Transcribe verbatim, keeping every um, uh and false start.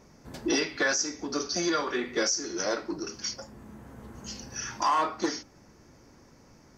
एक कैसे कुदरती है और एक कैसे गैर कुदरती है। आपके